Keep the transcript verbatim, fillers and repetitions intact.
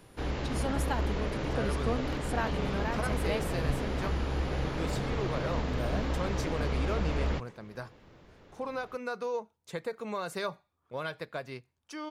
Ci sono stati molti piccoli scontri fra le minoranze 프랑스 에스엔에스는요, 그 시기로가요, 네. 전 직원에게 이런 이메일을 보냈답니다. 코로나 끝나도 재택근무하세요. 원할 때까지 쭉